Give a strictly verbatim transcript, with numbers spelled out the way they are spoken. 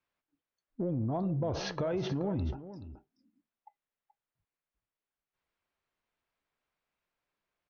Ungene baska i snoren.